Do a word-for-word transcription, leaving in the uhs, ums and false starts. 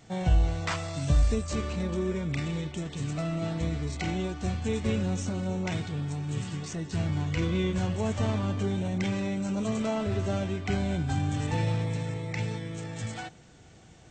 They take care of the man, drop the money, niggas do it, that baby, no solo light, and no make you say, Jama, you know what I'm doing, and I'm alone, all is all you can.